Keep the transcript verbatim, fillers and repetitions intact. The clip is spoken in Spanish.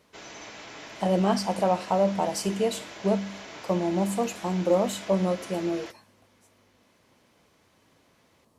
Además ha trabajado para sitios web como Mofos, Bang Bros o Naughty America.